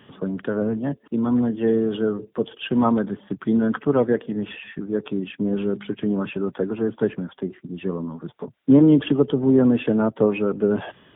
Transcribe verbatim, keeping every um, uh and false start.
w swoim terenie i mam nadzieję, że podtrzymamy dyscyplinę, która w jakiejś, w jakiejś mierze przyczyniła się do tego, że jesteśmy w tej chwili zieloną wyspą. Niemniej przygotowujemy się na to, żeby